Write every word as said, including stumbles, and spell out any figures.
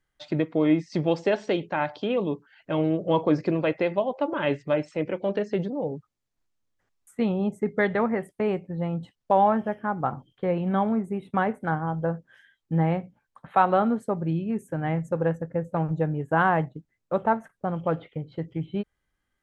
que depois, se você aceitar aquilo, é um- uma coisa que não vai ter volta mais, vai sempre acontecer de novo. Sim, se perder o respeito, gente, pode acabar, porque aí não existe mais nada, né? Falando sobre isso, né, sobre essa questão de amizade, eu estava escutando um podcast esses dias